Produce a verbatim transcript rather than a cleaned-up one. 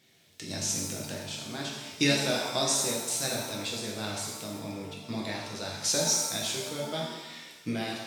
Ilyen szinten teljesen más. Illetve azért szerettem, és azért választottam amúgy magát az Access-t első körben, mert